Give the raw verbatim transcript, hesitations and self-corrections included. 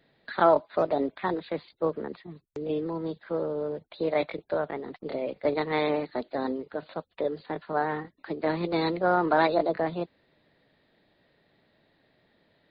เข้าโพดันท่าน Facebook นั่นซั่นมีหมู่มีคือที่ไร้ถึงตัวไปนั่นได้ก็ยังให้ขจรก็สอบเติมใส่เพราะว่าขจรเฮ็ดนั้นก็บ่ละเอียดแล้วก็เฮ็ด